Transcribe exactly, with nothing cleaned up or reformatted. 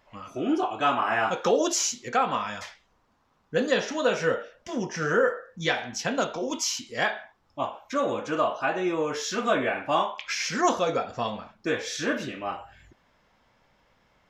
红枣干嘛呀？枸杞干嘛呀？人家说的是不止眼前的苟且啊，这我知道，还得有诗和远方。诗和远方啊，对，食品嘛。